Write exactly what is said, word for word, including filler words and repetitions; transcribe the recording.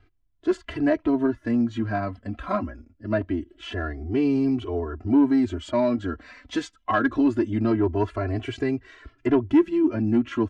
just connect over things you have in common. It might be sharing memes or movies or songs or just articles that you know you'll both find interesting. It'll give you a neutral